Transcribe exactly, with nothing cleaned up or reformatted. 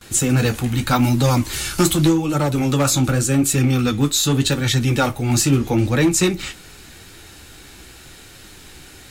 în Republica Moldova. În studioul Radio Moldova sunt prezenți Emil Guțu, vicepreședinte al Consiliului Concurenței,